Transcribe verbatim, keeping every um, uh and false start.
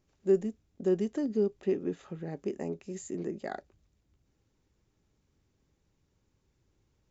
The, li- the little girl played with her rabbit and geese in the yard.